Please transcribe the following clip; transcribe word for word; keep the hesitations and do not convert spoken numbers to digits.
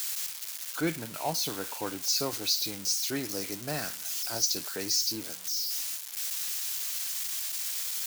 Goodman also recorded Silverstein's Three-Legged Man, as did Ray Stevens.